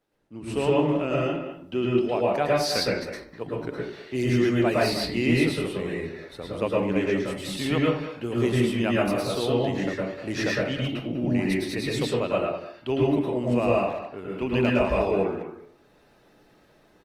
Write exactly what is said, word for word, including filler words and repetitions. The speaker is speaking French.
Nous sommes un, deux, trois, quatre, cinq. Donc, et je ne vais pas essayer, ce serait, ça vous ennuierait, j'en suis sûr, de résumer à ma façon les chapitres où les spécialistes ne sont pas là. Donc on va donner la parole